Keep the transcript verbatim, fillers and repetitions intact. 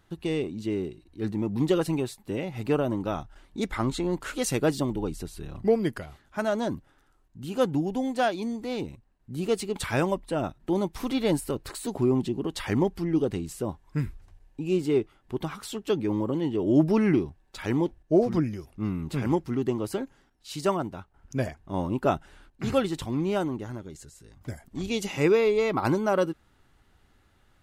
어떻게 이제 예를 들면 문제가 생겼을 때 해결하는가 이 방식은 크게 세 가지 정도가 있었어요. 뭡니까? 하나는 네가 노동자인데 네가 지금 자영업자 또는 프리랜서 특수고용직으로 잘못 분류가 돼 있어. 음. 이게 이제 보통 학술적 용어로는 이제 오분류, 잘못 오분류, 음, 잘못 음. 분류된 것을 지정한다. 네. 어, 그러니까 이걸 이제 정리하는 게 하나가 있었어요. 네. 이게 이제 해외의 많은 나라들